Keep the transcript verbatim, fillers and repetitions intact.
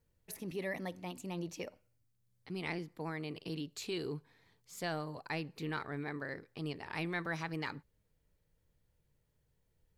computer in like nineteen ninety-two? I mean, I was born in eighty-two, so I do not remember any of that. I remember having that